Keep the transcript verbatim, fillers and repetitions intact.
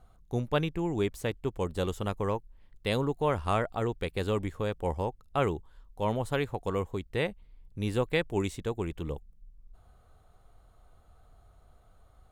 কোম্পানীটোৰ ৱেবছাইটটো পৰ্য্যালোচনা কৰক, তেওঁলোকৰ হাৰ আৰু পেকেজৰ বিষয়ে পঢ়ক আৰু কৰ্মচাৰীসকলৰ সৈতে নিজকে পৰিচিত কৰি তোলক।